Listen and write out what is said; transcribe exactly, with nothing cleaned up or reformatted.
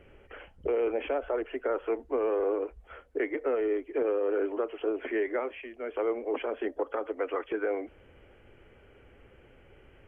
neșansa lipsit ca să rezultatul să fie egal și noi să avem o șansă importantă pentru accederea în